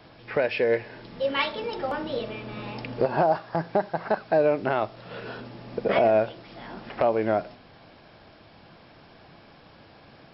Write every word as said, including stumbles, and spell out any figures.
pressure. Am I going to go on the internet? I don't know. I don't uh, think so. Probably not.